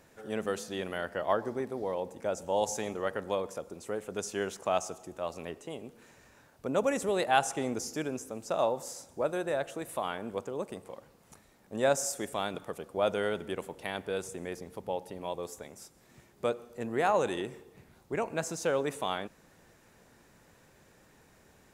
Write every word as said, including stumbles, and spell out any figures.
university in America, arguably the world. You guys have all seen the record low acceptance rate for this year's class of two thousand eighteen. But nobody's really asking the students themselves whether they actually find what they're looking for. And yes, we find the perfect weather, the beautiful campus, the amazing football team, all those things. But in reality, we don't necessarily find